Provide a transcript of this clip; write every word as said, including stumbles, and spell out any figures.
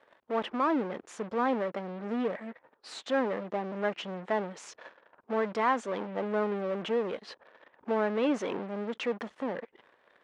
What monument sublimer than Lear, sterner than the Merchant of Venice, more dazzling than Romeo and Juliet, more amazing than Richard the Third?